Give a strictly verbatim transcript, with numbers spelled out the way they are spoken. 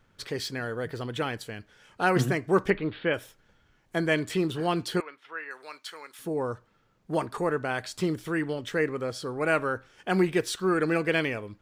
case scenario, right? Because I'm a Giants fan. I always mm-hmm. think we're picking fifth, and then teams one, two, and three, or one, two, and four want quarterbacks. Team three won't trade with us or whatever, and we get screwed and we don't get any of them.